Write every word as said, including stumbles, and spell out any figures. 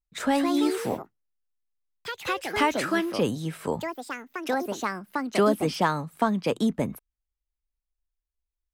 穿衣服。他穿着衣服。桌子上放着一本。